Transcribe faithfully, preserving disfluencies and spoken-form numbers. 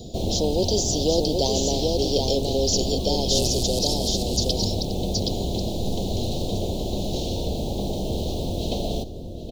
فوت زیادی در نحوه ابراز ایده‌اش ایجاد خواهد کرد.